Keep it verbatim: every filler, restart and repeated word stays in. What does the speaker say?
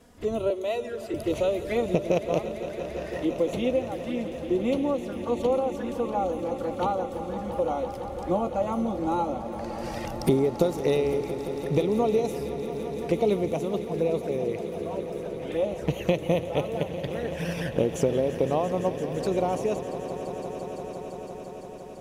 Tiene remedios y que sabe qué. Y pues miren, aquí vinimos, en dos horas se hizo la, la tratada, como dicen por ahí. No batallamos nada. Y entonces, eh, del uno al diez, ¿qué calificación nos pondría usted? Excelente. No, no, no, pues muchas gracias.